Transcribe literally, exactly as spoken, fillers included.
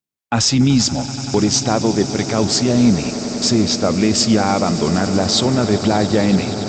Asimismo, por estado de precaución, se establecía abandonar la zona de playa N.